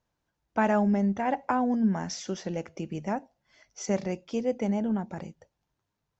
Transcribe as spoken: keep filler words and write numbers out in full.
Para aumentar aún más su selectividad, se requiere tener una pared.